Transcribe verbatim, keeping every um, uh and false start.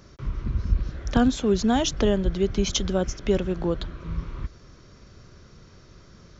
танцуй знаешь тренды две тысячи двадцать первый год